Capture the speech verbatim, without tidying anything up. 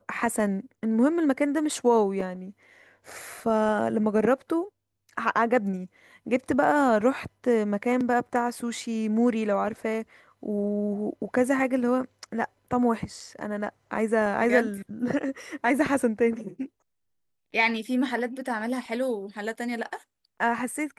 حسن. المهم المكان ده مش واو يعني. فلما جربته ع- عجبني. جبت بقى، رحت مكان بقى بتاع سوشي موري لو عارفاه، و... وكذا حاجة اللي هو لا طعم وحش. انا لا عايزة عايزة بجد؟ ال... عايزة حسن تاني. يعني في محلات بتعملها حلو ومحلات تانية لأ؟ آه، حسيت